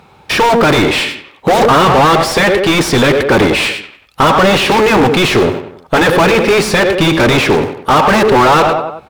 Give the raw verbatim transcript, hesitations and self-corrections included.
શું કરીશ? હું આ ભાગ સેટ કી સિલેક્ટ કરીશ. આપણે શૂન્ય મૂકીશું અને ફરીથી સેટ કી કરીશું. આપણે થોડાક